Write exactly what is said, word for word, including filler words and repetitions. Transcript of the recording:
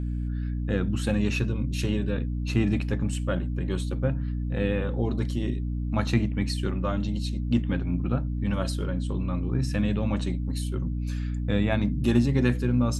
E, bu sene yaşadığım şehirde, şehirdeki takım Süper Lig'de, Göztepe. E, oradaki maça gitmek istiyorum. Daha önce hiç gitmedim burada. Üniversite öğrencisi olduğumdan dolayı. Seneye de o maça gitmek istiyorum. E, yani gelecek hedeflerim de aslında